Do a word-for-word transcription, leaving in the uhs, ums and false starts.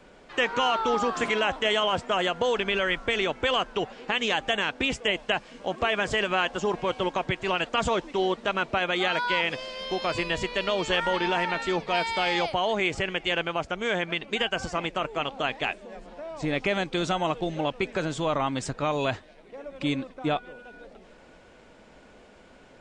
Sitten kaatuu, suksikin lähtee jalastaan ja Bodie Millerin peli on pelattu. Hän jää tänään pisteittä. On päivän selvää, että suurpujoittelukapin tilanne tasoittuu tämän päivän jälkeen. Kuka sinne sitten nousee Bodin lähimmäksi uhkaajaksi tai jopa ohi, sen me tiedämme vasta myöhemmin. Mitä tässä Sami tarkkaan ottaen käy? Siinä keventyy samalla kummulla pikkasen suoraan, missä Kallekin. Ja